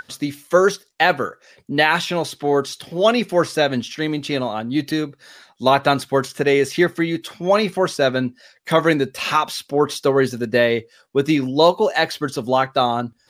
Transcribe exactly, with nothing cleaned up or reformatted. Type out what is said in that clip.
It's the first ever national sports twenty-four seven streaming channel on YouTube. Locked On Sports Today is here for you twenty-four seven, covering the top sports stories of the day with the local experts of Locked On